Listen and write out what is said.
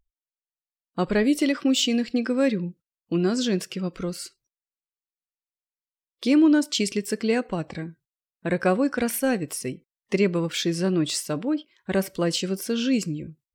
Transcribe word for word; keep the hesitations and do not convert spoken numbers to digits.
О правителях-мужчинах не говорю, у нас женский вопрос. Кем у нас числится Клеопатра? Роковой красавицей, требовавшей за ночь с собой расплачиваться жизнью,